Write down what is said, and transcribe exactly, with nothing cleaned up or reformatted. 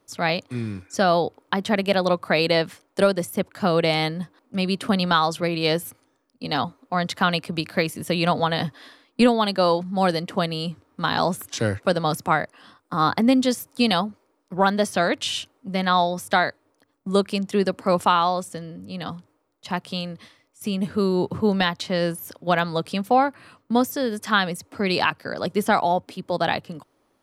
right? Mm. So I try to get a little creative, throw the zip code in, maybe twenty miles radius. You know, Orange County could be crazy, so you don't want to you don't want to go more than twenty miles sure. for the most part. Uh, and then just, you know, run the search. Then I'll start looking through the profiles and, you know, checking, seeing who who matches what I'm looking for. Most of the time, it's pretty accurate. Like, these are all people that I can